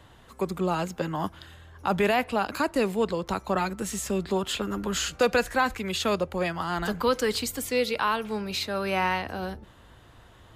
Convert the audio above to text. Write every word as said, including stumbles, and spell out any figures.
kot glasbeno. A bi rekla, kaj te je vodilo v ta korak, da si se odločila, da boš... To je pred kratkim išel, da povem, a ne? Tako, to je čisto sveži album, išel je... Uh...